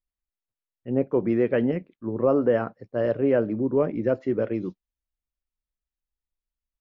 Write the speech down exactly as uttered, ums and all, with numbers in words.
Eneko Bidegainek Lurraldea eta herria liburua idatzi berri du.